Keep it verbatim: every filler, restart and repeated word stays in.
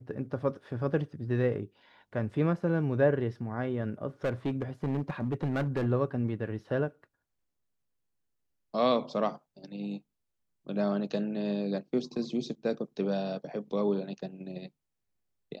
انت انت فت- في فترة ابتدائي كان في مثلا مدرس معين أثر فيك بحيث ان انت حبيت المادة اللي هو كان بيدرسها لك؟ اه بصراحة يعني، لا يعني كان كان في أستاذ يوسف ده كنت ب- بحبه أوي يعني. كان